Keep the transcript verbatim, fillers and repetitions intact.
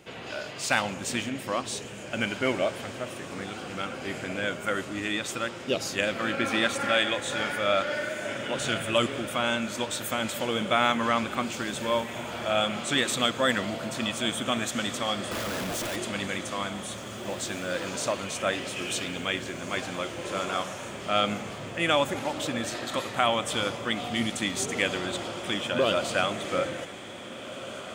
uh, sound decision for us. And then the build-up, fantastic. I mean, look at the amount of people in there. Very, were you here yesterday? Yes. Yeah, very busy yesterday. Lots of uh, lots of local fans, lots of fans following BAM around the country as well. Um, so yeah, it's a no-brainer, and we'll continue to do. So we've done this many times. We've done it in the States many, many times. Lots in the in the southern states. We've seen amazing, amazing local turnout. Um, and you know, I think boxing is it's got the power to bring communities together, as cliche as right. that sounds, but.